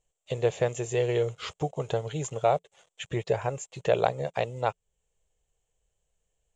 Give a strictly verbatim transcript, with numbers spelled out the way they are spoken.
In der Fernsehserie "Spuk unterm Riesenrad" spielte Hans-Dieter Lange einen Narren.